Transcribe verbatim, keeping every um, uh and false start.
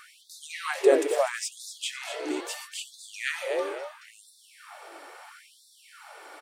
You identify as L G B T Q I A?